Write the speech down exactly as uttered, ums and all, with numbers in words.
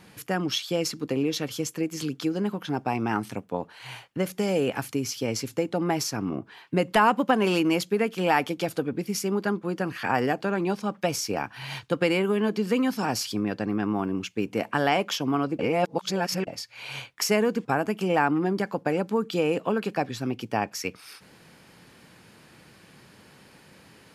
Τελευταία μου σχέση που τελείωσε αρχές τρίτης λυκείου δεν έχω ξαναπάει με άνθρωπο. Δεν φταίει αυτή η σχέση, φταίει το μέσα μου. Μετά από πανελλήνιες πήρα κιλάκια και η αυτοπεποίθησή μου ήταν που ήταν χάλια, τώρα νιώθω απέσια. Το περίεργο είναι ότι δεν νιώθω άσχημη όταν είμαι μόνη μου σπίτι, αλλά έξω μόνο δίπλα. Ξέρω ότι παρά τα κιλά μου είμαι μια κοπέλα που, οκ, okay, όλο και κάποιος θα με κοιτάξει.